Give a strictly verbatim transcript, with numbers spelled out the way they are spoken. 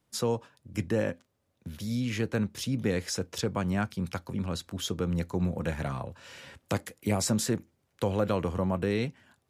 co, kde ví, že ten příběh se třeba nějakým takovýmhle způsobem někomu odehrál. Tak já jsem si tohle dal dohromady